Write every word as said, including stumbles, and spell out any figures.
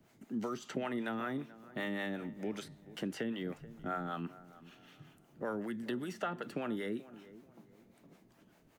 verse twenty-nine, and we'll just continue. Um, or we did we stop at twenty-eight?